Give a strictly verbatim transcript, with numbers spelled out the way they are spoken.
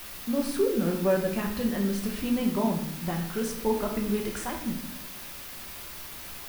No sooner were the captain and Mister Finney gone than Chris spoke up in great excitement.